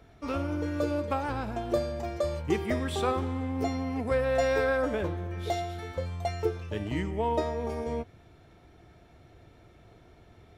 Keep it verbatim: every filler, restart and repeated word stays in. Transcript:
If you were somewhere else, then you won't